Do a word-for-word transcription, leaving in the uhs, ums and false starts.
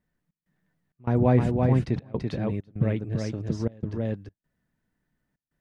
My wife, My wife pointed out to me the brightness of the red, the red